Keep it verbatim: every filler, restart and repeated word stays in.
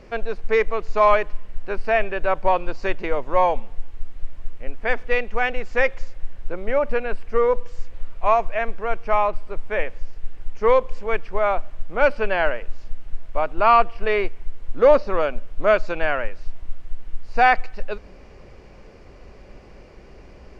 and as people saw it, descended upon the city of Rome. In fifteen twenty-six, the mutinous troops of Emperor Charles the Fifth, troops which were mercenaries, but largely Lutheran mercenaries, sacked